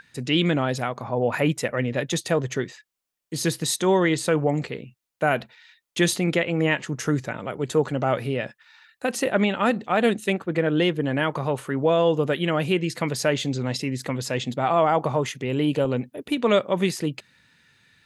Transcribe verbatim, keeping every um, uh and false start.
to demonize alcohol or hate it or any of that. Just tell the truth. It's just the story is so wonky that just in getting the actual truth out, like we're talking about here, that's it. I mean, I I don't think we're going to live in an alcohol-free world, or that, you know, I hear these conversations and I see these conversations about, oh, alcohol should be illegal. And people are obviously